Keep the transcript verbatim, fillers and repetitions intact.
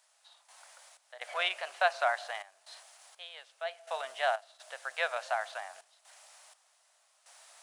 that if we confess our sins, he is faithful and just to forgive us our sins